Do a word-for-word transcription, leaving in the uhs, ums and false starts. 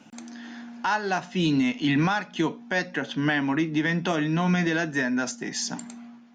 Alla fine il marchio Patriot Memory diventò il nome dell'azienda stessa.